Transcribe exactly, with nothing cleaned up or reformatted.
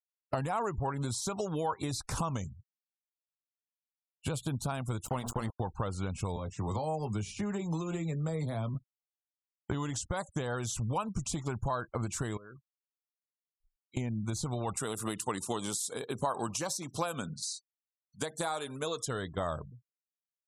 are now reporting the civil war is coming. Just in time for the twenty twenty-four presidential election. With all of the shooting, looting, and mayhem they would expect there is one particular part of the trailer in the Civil War trailer for May twenty-fourth, just a part where Jesse Plemons, decked out in military garb,